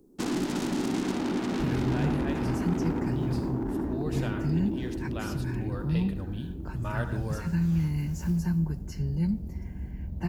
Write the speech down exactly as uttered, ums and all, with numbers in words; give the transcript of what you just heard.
Veroorzaakt in de eerste plaats door economie, maar door